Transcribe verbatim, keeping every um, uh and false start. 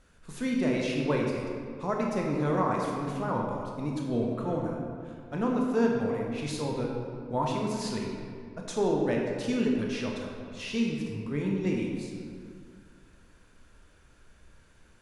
For three days she waited, hardly taking her eyes from the flower pot in its warm corner, and on the third morning she saw that, while she was asleep, a tall red tulip had shot up, sheathed in green leaves.